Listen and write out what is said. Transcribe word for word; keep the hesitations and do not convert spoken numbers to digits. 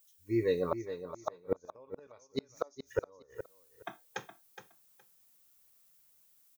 viven en el alrededor de las islas Feroe.